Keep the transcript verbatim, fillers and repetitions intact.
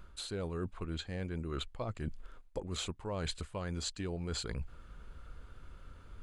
The sailor put his hand into his pocket, but was surprised to find the steel missing.